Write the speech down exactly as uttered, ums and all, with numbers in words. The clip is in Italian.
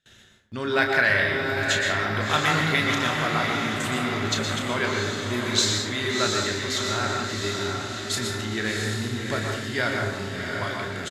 Non la crei recitando, a meno che non stiamo parlando di un film dove c'è una storia, devi seguirla, devi appassionarti, devi sentire empatia con qualche persona.